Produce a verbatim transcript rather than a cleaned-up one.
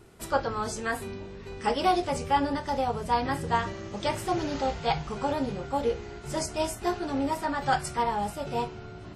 つこと申します。限られた時間の中ではございますが、お客様にとって心に残る、そしてスタッフの皆様と力を合わせて